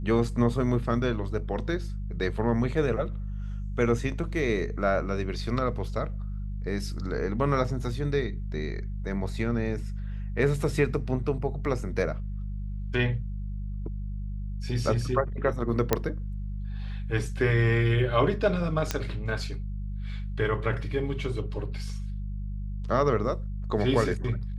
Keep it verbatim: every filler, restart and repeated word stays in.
Yo no soy muy fan de los deportes de forma muy general, pero siento que la, la diversión al apostar es, el- bueno, la sensación de, de, de emociones es hasta cierto punto un poco placentera. Sí, sí, ¿Ah, sí, ¿Tú sí. practicas algún deporte? Este, ahorita nada más al gimnasio, pero practiqué muchos deportes. Ah, ¿de verdad? ¿Cómo Sí, sí, cuáles? sí.